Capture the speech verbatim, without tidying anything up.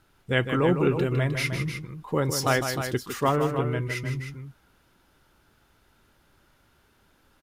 Their global dimension coincides with the Krull dimension.